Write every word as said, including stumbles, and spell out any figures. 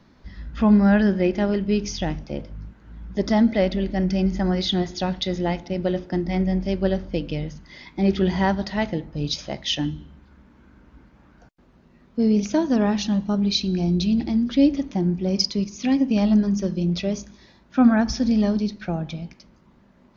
from where the data will be extracted. The template will contain some additional structures like table of contents and table of figures, and it will have a title page section. We will start the Rational Publishing Engine and create a template to extract the elements of interest from Rhapsody Loaded project.